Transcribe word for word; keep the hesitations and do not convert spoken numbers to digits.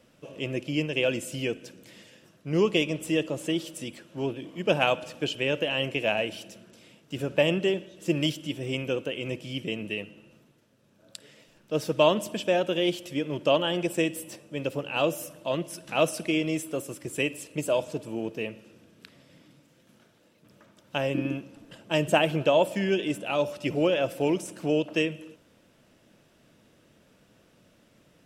Energien realisiert. Nur gegen ca. sechzig wurde überhaupt Beschwerde eingereicht. Die Verbände sind nicht die Verhinderer der Energiewende. Das Verbandsbeschwerderecht wird nur dann eingesetzt, wenn davon aus, aus, auszugehen ist, dass das Gesetz missachtet wurde. Ein, ein Zeichen dafür ist auch die hohe Erfolgsquote